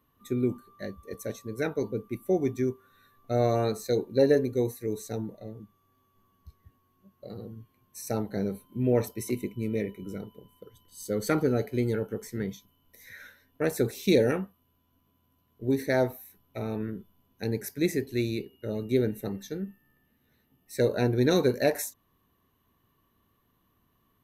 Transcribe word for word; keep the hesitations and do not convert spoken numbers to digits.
to look at, at such an example. But before we do, uh, so let, let me go through some um, um, some kind of more specific numeric example first. So something like linear approximation, right? So here we have um, an explicitly uh, given function. So, and we know that x